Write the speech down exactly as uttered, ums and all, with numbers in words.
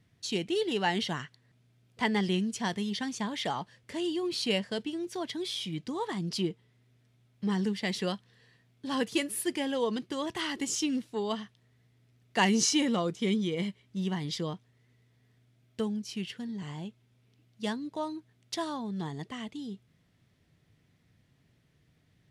雪地里玩耍。他那灵巧的一双小手可以用雪和冰做成许多玩具。马路莎说：“老天赐给了我们多大的幸福啊！”感谢老天爷，伊万说。冬去春来，阳光照暖了大地。